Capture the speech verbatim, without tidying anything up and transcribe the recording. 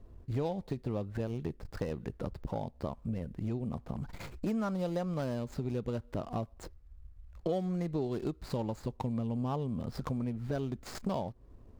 Jag tyckte det var väldigt trevligt att prata med Jonathan. Innan jag lämnar er så vill jag berätta att om ni bor i Uppsala, Stockholm eller Malmö så kommer ni väldigt snart